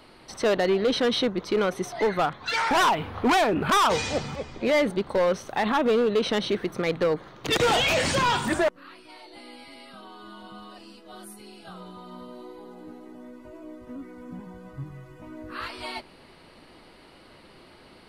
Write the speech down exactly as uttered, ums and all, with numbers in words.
to tell you that the relationship between us is over. Why? When? How? Yes, because I have a new relationship with my dog. Jesus!